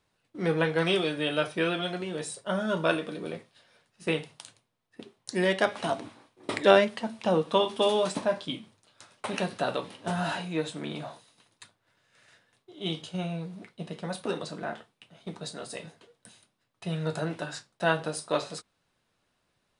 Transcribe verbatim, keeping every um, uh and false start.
De Blancanieves, de la ciudad de Blancanieves. Ah, vale, vale, vale. Sí, sí, lo he captado. Lo he captado, todo, todo está aquí. Lo he captado. Ay, Dios mío. ¿Y qué, ¿Y de qué más podemos hablar? Y pues no sé. Tengo tantas, tantas cosas.